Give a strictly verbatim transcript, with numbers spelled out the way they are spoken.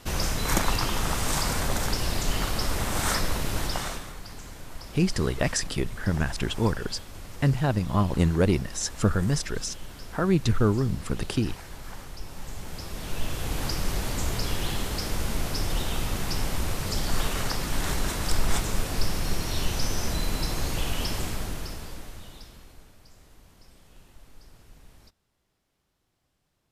Hastily executing her master's orders, and having all in readiness for her mistress, hurried to her room for the key.